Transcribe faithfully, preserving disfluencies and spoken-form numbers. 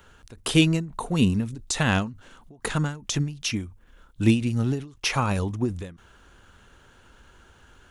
The king and queen of the town will come out to meet you, leading a little child with them.